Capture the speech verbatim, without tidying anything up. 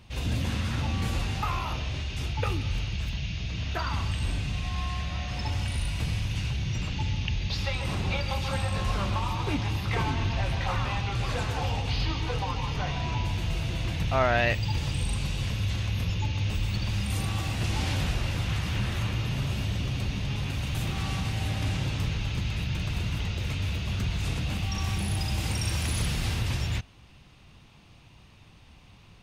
Infiltrated the Thermon disguised as Commander Temple. Shoot them on sight. Alright.